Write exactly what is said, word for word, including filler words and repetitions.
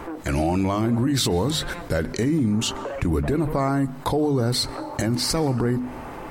an online resource that aims to identify, coalesce, and celebrate